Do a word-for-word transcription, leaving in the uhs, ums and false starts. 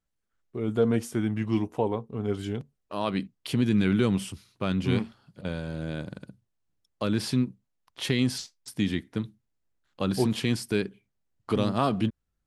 Böyle demek istediğin bir grup falan önereceğin. Abi kimi dinle biliyor musun? Bence Hı. ee, Alice in Chains diyecektim. Alice O in ki- Chains de Grand... Hı. Ha